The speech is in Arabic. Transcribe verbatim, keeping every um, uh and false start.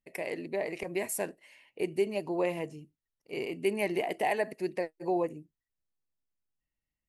ك- اللي بي- اللي كان بيحصل، الدنيا جواها دي، الدنيا اللي اتقلبت وانت جوه دي.